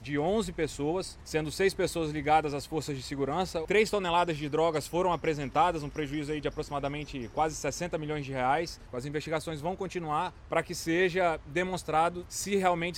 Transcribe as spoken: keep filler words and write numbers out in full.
de onze pessoas, sendo seis pessoas ligadas às forças de segurança. Três toneladas de drogas foram apresentadas, um prejuízo aí de aproximadamente quase sessenta milhões de reais. As investigações vão continuar para que seja demonstrado se realmente